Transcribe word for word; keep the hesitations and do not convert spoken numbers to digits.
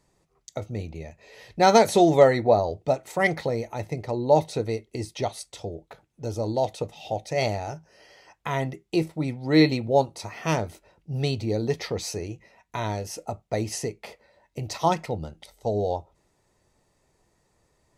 of media. Now, that's all very well, but frankly, I think a lot of it is just talk. There's a lot of hot air, and if we really want to have media literacy as a basic entitlement for